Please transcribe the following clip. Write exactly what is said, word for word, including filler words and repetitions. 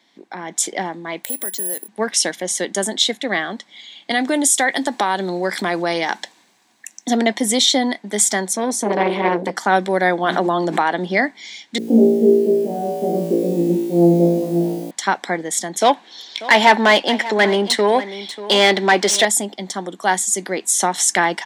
uh, t uh, my paper to the work surface so it doesn't shift around. And I'm going to start at the bottom and work my way up. So I'm going to position the stencil so that I have the cloud border I want along the bottom here. Top part of the stencil. I have my ink blending tool, and my Distress Ink and Tumbled Glass is a great soft sky color.